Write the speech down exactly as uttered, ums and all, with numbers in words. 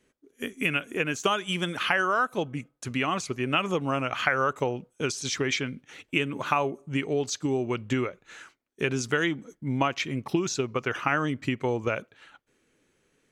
in a, and it's not even hierarchical, be, to be honest with you. None of them run a hierarchical uh, situation in how the old school would do it. It is very much inclusive, but they're hiring people that